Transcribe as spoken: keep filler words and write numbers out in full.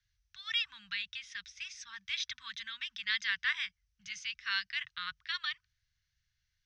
पूरे मुंबई के सबसे स्वादिष्ट भोजनों में गिना जाता है, जिसे खाकर आपका मन